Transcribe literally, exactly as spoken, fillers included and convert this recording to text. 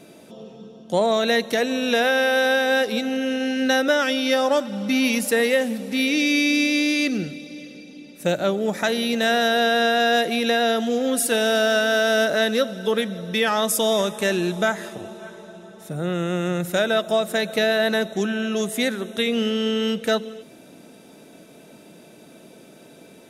قال كلا إن معي ربي سيهدين فأوحينا إلى موسى أن اضرب بعصاك البحر فانفلق فكان كل فرق كالطير